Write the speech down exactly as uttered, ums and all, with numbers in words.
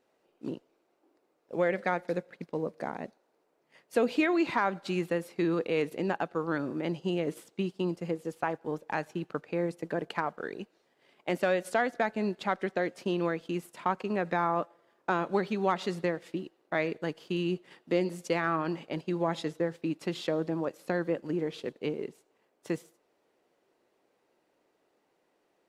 me. The word of God for the people of God. So here we have Jesus who is in the upper room, and he is speaking to his disciples as he prepares to go to Calvary. And so it starts back in chapter thirteen where he's talking about uh, where he washes their feet, right? Like he bends down and he washes their feet to show them what servant leadership is. To